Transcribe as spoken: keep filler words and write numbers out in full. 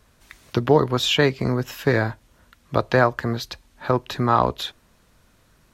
The boy was shaking with fear, but the alchemist helped him out.